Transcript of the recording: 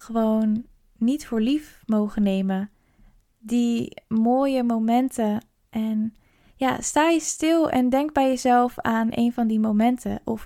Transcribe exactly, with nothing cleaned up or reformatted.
gewoon niet voor lief mogen nemen. Die mooie momenten. En ja, sta je stil en denk bij jezelf aan een van die momenten. Of